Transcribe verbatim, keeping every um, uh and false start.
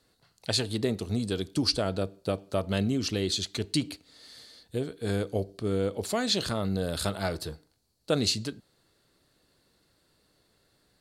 Hij zegt, je denkt toch niet dat ik toesta dat, dat, dat mijn nieuwslezers kritiek uh, op, uh, op Pfizer gaan, uh, gaan uiten? Dan is hij... De...